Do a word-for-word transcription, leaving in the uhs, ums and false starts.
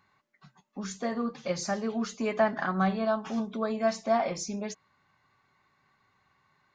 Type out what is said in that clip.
Uste dut esaldi guztietan amaieran puntua idaztea ezinbestekoa dela.